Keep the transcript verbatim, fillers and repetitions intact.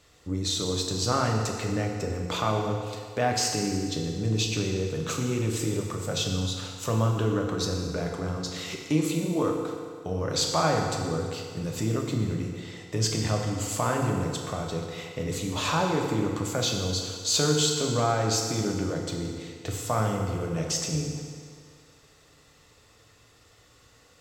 Resource designed to connect and empower backstage and administrative and creative theater professionals from underrepresented backgrounds. If you work or aspire to work in the theater community, this can help you find your next project. And if you hire theater professionals, search the Rise Theater Directory to find your next team.